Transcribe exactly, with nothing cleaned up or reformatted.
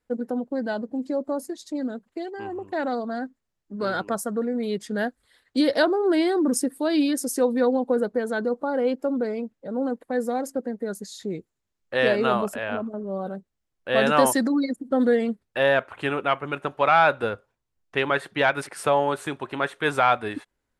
sempre tomo cuidado com o que eu tô assistindo, né? Porque, né, eu não Uhum, quero, né, ba- uhum. passar do limite, né? E eu não lembro se foi isso, se eu vi alguma coisa pesada, eu parei também. Eu não lembro, porque faz horas que eu tentei assistir. E É, aí não, você é. falando agora. É, Pode ter não. sido isso também. É, porque no- na primeira temporada tem umas piadas que são, assim, um pouquinho mais pesadas.